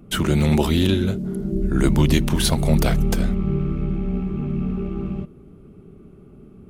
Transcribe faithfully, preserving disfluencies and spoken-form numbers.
Sous le nombril, le bout des pouces en contact.